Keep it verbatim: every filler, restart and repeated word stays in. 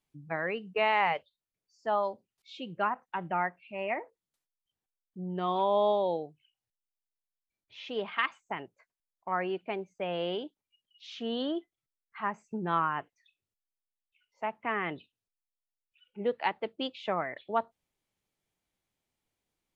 Very good. So she got a dark hair? No, she hasn't. Or you can say she has not. Second, look at the picture. What